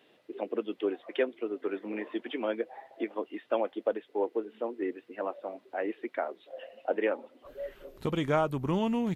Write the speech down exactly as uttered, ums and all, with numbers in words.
que são produtores, pequenos produtores do município de Manga, e estão aqui para expor a posição deles em relação a esse caso. Adriano. Muito obrigado, Bruno.